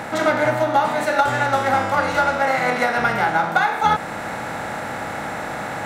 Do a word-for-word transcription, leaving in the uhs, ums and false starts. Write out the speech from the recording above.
My beautiful mom, que se laven a loving heart party. Yo los veré el día de mañana. Bye.